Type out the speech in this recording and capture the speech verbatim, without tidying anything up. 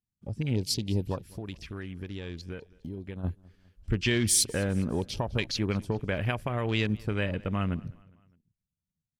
I think you had said you had like forty-three videos that you were going to produce and or topics you were going to talk about. How far are we into that at the moment?